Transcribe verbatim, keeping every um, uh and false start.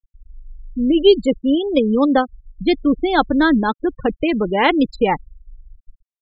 मिगी जकीन नेईं होंदा जे तुसें अपना नक्क खट्टे बगैर निच्छेआ ऐ।